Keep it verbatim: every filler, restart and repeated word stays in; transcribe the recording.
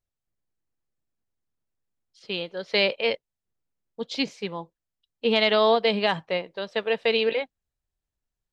Sí, entonces, eh, muchísimo. Y generó desgaste. Entonces, preferible.